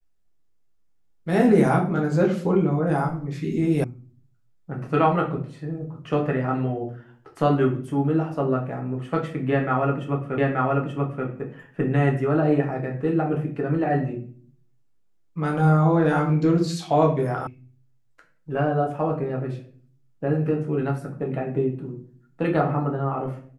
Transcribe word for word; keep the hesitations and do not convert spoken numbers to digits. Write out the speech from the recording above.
مالي يا عم، انا زي الفل اهو يا عم، في ايه يا عم؟ انت طول عمرك كنت كنت شاطر يا عم، وبتصلي وبتصوم. ايه اللي حصل لك يا عم؟ ما بشوفكش في الجامع، ولا بشوفك في الجامع، ولا بشوفك في, في, في النادي، ولا اي حاجه. انت ايه اللي عمل فيك كده؟ مين العيال دي؟ ما انا اهو يا عم، دول صحابي يا عم. لا لا، اصحابك ايه يا باشا؟ لازم كده تفوق لنفسك وترجع البيت وترجع محمد اللي انا اعرفه.